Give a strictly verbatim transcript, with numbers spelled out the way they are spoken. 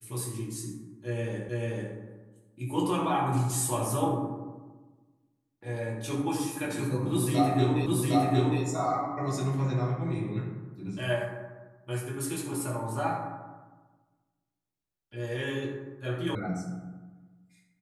falou assim, gente, é, é, enquanto era uma arma de dissuasão, é, tinha alguma justificativa para Você produzir, usar, entendeu? vender, Produzir, usar, vender entendeu? essa arma pra você não fazer nada comigo, né? Tipo assim. É, mas depois que eles começaram a usar, é, era pior. Graça.